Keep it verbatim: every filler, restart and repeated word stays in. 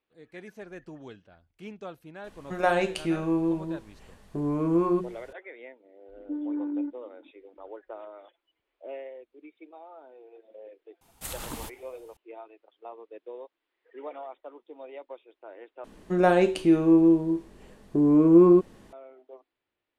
¿Qué dices de tu vuelta? Quinto al final, con like you. ¿Cómo te has visto? Uh. Pues la verdad que bien, eh, muy contento. Ha sido una vuelta eh, durísima, eh, de, de recorrido, de velocidad, de traslado, de todo. Y bueno, hasta el último día, pues está... está... Like you. Uh.